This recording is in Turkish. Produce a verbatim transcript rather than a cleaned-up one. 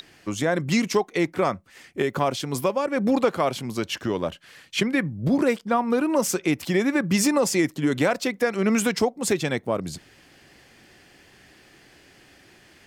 Yani birçok ekran e, karşımızda var ve burada karşımıza çıkıyorlar. Şimdi bu reklamları nasıl etkiledi ve bizi nasıl etkiliyor? Gerçekten önümüzde çok mu seçenek var bizim?